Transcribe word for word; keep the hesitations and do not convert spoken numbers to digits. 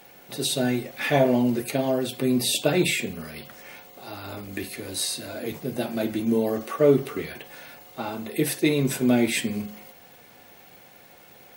to say how long the car has been stationary, um, because uh, it, that may be more appropriate. And if the information